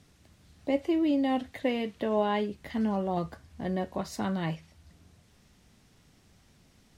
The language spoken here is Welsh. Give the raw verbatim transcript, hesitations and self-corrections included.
Beth yw un o'r credoau canolog yn y gwasanaeth?